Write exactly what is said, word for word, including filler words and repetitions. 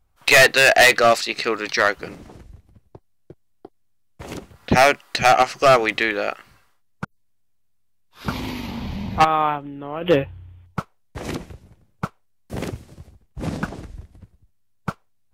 get the egg after you kill the dragon. How, how, I forgot how we do that. I have no idea.